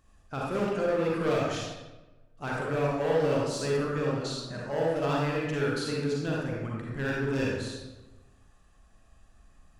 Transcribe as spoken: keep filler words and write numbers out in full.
I felt utterly crushed. I forgot all else save her illness, and all that I had endured seemed as nothing when compared with this.